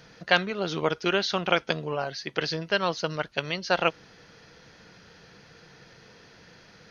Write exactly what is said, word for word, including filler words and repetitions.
En canvi, les obertures són rectangulars i presenten els emmarcaments arrebossats.